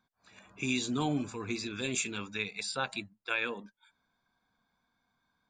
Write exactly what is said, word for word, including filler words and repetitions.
He is known for his invention of the Esaki diode.